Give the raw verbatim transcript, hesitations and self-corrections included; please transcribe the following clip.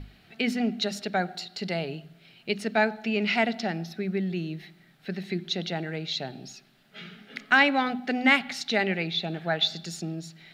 isn't just about today. It's about the inheritance we will leave for the future generations. I want the next generation of Welsh citizens